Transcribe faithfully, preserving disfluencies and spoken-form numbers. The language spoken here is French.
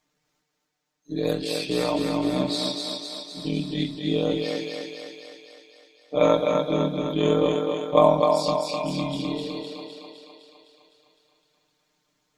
La séance du dégage a d'odeur particulière.